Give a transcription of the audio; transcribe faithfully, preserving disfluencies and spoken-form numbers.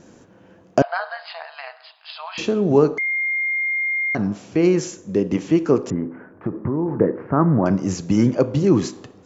Another challenge social workers face the difficulty to prove that someone is being abused.